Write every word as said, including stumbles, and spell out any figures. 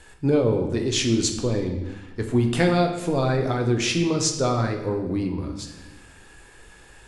No, the issue is plain. If we cannot fly, either she must die or we must.